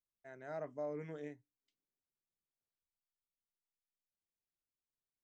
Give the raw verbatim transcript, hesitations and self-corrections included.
يعني اعرف بقى هو لونه ايه.